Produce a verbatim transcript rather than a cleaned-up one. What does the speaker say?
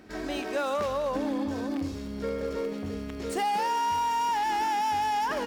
me go. Tell